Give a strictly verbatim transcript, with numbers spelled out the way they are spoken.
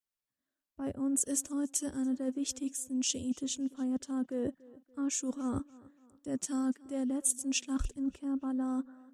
Bei uns ist heute einer der wichtigsten schiitischen Feiertage Aschura, der Tag der letzten Schlacht in Kerbala,